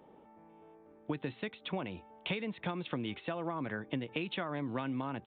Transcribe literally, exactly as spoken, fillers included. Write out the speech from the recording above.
With the six twenty, cadence comes from the accelerometer in the H R M run monitor.